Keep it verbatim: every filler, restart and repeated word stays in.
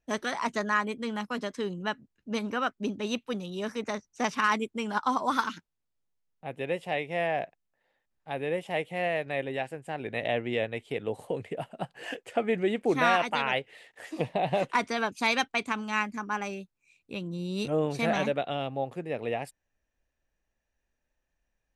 แล้วก็อาจจะนานนิดนึงนะกว่าจะถึงแบบเบนก็แบบบินไปญี่ปุ่นอย่างนี้ก็คือจะจะช้านิดนึงนะอ้อว่าอาจจะได้ใช้แค่อาจจะได้ใช้แค่ในระยะสั้นๆหรือในแอเรียในเขตโลโก้เดียวถ้าบินไปญี่ปุ่นใช่น่าตาย อาจจะแบบอาจจะแบบใช้แบบไปทำงานทำอะไรอย่างนี้เออใช่ใช่ไหม อาจจะแบบเออมองขึ้นจากระยะ